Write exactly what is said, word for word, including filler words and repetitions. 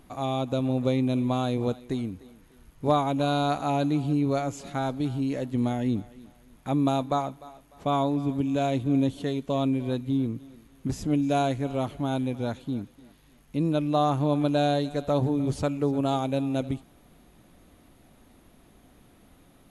آدم بين الماء والطين وعلى آله وأصحابه أجمعين أما بعد فأعوذ بالله من الشيطان الرجيم بسم الله الرحمن الرحيم إن الله وملائكته يصلون على النبي